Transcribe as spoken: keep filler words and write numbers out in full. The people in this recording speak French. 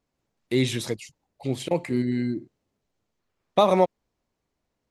Et je serais toujours conscient que, pas vraiment